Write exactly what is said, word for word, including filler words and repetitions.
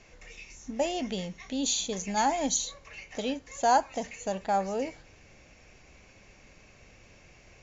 baby пищи знаешь тридцатых сороковых